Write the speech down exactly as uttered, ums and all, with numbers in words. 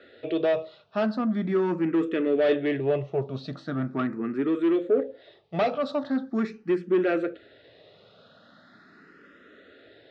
To the hands-on video Windows ten Mobile build one four two six seven point one zero zero four. Microsoft has pushed this build as a